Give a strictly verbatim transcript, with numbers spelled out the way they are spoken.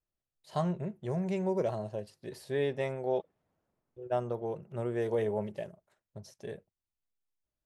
さん、ん ?よん 言語ぐらい話されてて、スウェーデン語、フィンランド語、ノルウェー語、英語みたいな感じで。